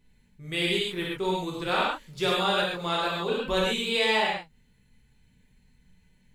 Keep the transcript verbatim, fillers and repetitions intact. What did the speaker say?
मेरी क्रिप्टो मुद्रा जमा रकमा दा मुल्ल बधी गेआ ऐ।